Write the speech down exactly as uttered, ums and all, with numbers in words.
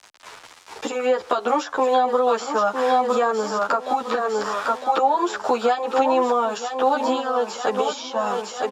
Привет, подружка меня бросила. Я на какую-то Томску, я не понимаю, что делать, обещаю.